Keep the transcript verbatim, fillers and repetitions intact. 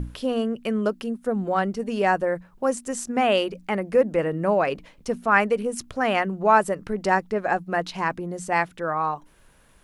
King, in looking from one to the other, was dismayed and a good bit annoyed to find that his plan wasn't productive of much happiness after all.